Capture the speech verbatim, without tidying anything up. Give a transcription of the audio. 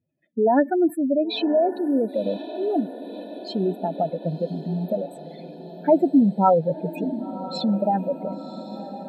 Lasă-mă să trec și leturile, te rog. Nu. Și lista poate continua, bineînțeles. Hai să pun pauză puțin și întreabă-te.